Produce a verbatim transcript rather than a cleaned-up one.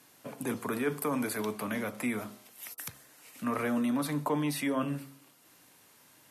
del proyecto donde se votó negativa. Nos reunimos en comisión